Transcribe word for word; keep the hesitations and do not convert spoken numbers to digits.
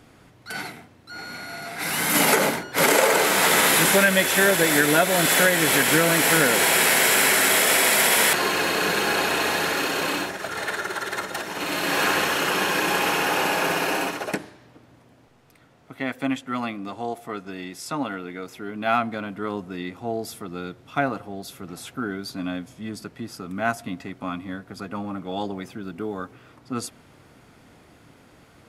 Just want to make sure that you're level and straight as you're drilling through. Okay, I finished drilling the hole for the cylinder to go through. Now I'm going to drill the holes for the pilot holes for the screws, and I've used a piece of masking tape on here because I don't want to go all the way through the door. So this